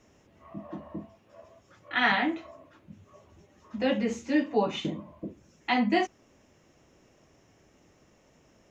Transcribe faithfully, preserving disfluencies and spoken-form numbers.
and the distal portion, and this